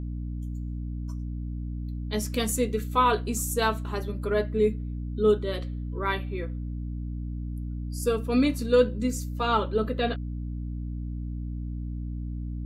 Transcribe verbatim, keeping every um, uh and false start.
As you can see, the file itself has been correctly loaded right here. So for me to load this file located